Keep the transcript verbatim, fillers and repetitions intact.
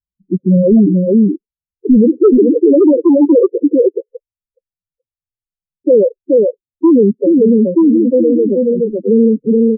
もういい、もういい。そう、そう、多分そういうのが、いろんな、いろんな、